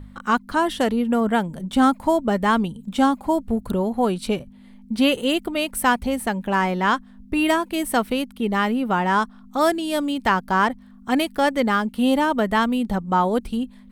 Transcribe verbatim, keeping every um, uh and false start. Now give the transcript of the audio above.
આખા શરીરનો રંગ ઝાંખો બદામી ઝાંખો ભૂખરો હોય છે, જે એકમેક સાથે સંકળાયેલા પીળા કે સફેદ કિનારીવાળા અનિયમિતાકાર અને કદના ઘેરા બદામી ધબ્બાઓથી